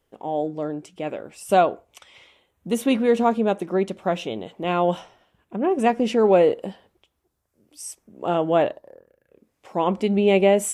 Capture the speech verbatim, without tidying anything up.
all learn together. So this week we were talking about the Great Depression. Now, I'm not exactly sure what uh, what prompted me, I guess,